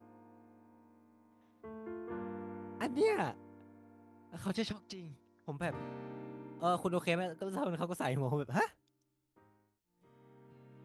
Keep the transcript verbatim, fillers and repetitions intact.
อันเนี้ยเขาจะช็อกจริงผมแบบเออคุณโอเคไหมก็ทำเขาก็ใส่หัวผมแบบฮะ